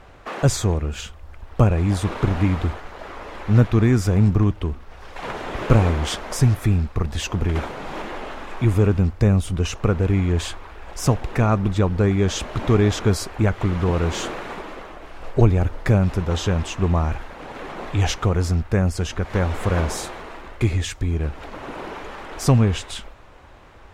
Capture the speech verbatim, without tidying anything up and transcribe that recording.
Açores, paraíso perdido, natureza em bruto, praias sem fim por descobrir, e o verde intenso das pradarias, salpicado de aldeias pitorescas e acolhedoras, o olhar cante das gentes do mar e as cores intensas que a terra oferece, que respira. São estes